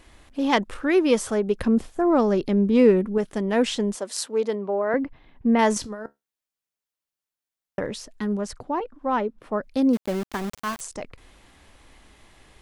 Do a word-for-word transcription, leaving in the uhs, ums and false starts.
He had previously become thoroughly imbued with the notions of Swedenborg, Mesmer, and was quite ripe for anything fantastic.